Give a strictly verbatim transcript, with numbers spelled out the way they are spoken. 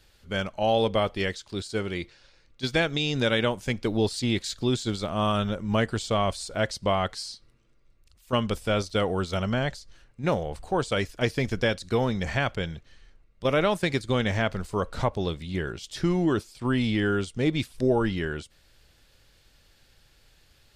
been all about the exclusivity. Does that mean that I don't think that we'll see exclusives on Microsoft's Xbox from Bethesda or ZeniMax? No, of course, I, th- I think that that's going to happen, but I don't think it's going to happen for a couple of years. Two or three years, maybe four years.